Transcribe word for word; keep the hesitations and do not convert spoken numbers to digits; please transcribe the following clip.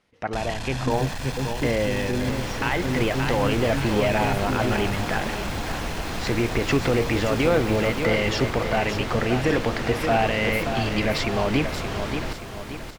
parlare anche con eh, altri attori della filiera agroalimentare. Se vi è piaciuto l'episodio e volete supportarmi con Rizze, lo potete fare in diversi modi.